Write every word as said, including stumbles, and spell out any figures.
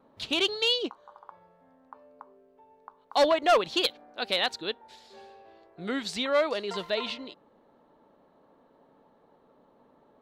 kidding me? Oh, wait, no, it hit. Okay, that's good. Move zero and his evasion...